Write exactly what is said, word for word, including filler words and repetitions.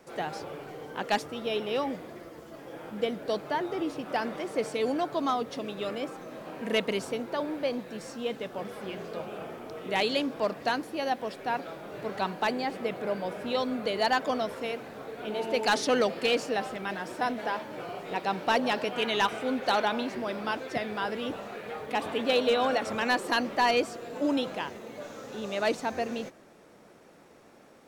A Castilla y León. Del total de visitantes, ese uno coma ocho millones representa un veintisiete por ciento. De ahí la importancia de apostar por campañas de promoción, de dar a conocer, en este caso, lo que es la Semana Santa, la campaña que tiene la Junta ahora mismo en marcha en Madrid. Castilla y León, la Semana Santa es única, y me vais a permitir